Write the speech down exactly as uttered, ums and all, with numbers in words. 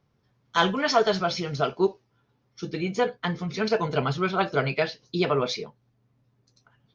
Algunes altres versions del cub s'utilitzen en funcions de contramesures electròniques i avaluació.